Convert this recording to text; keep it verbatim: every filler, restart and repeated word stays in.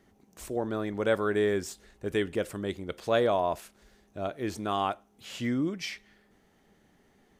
four million, whatever it is that they would get from making the playoff uh, is not huge.